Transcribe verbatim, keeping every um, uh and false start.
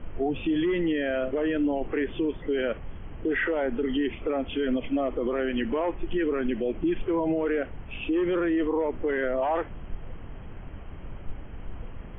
усиление военного присутствия США и других стран-членов НАТО в районе Балтики, в районе Балтийского моря, севера Европы, Арктики.